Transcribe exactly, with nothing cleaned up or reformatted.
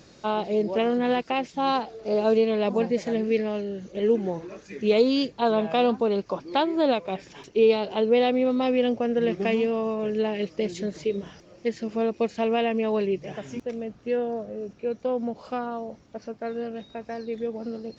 entraron a la casa, eh, abrieron la puerta y se les vino el, el humo. Y ahí arrancaron por el costado de la casa. Y al, al ver a mi mamá vieron cuando les cayó la, el techo encima. Eso fue por salvar a mi abuelita. Así se metió, eh, quedó todo mojado. Para tratar de rescatar, y vio cuando le